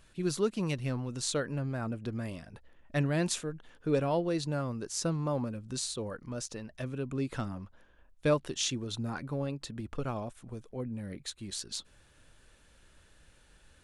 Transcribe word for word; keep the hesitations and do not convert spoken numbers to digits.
He was looking at him with a certain amount of demand, and Ransford, who had always known that some moment of this sort must inevitably come, felt that she was not going to be put off with ordinary excuses.